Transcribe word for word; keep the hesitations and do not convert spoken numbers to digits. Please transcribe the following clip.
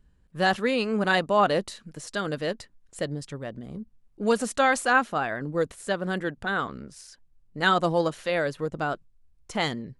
"That ring, when I bought it, the stone of it," said Mister Redmain, "was a star sapphire and worth seven hundred pounds. Now the whole affair is worth about ten.